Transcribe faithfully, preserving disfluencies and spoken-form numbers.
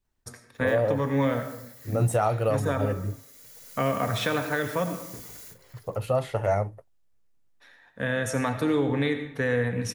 فيعتبر اه، هو نانسي عجرم والحاجات مثلا. دي. اه، ارشح لك حاجه الفضل. اشرح يا عم. آه سمعت له اغنيه آه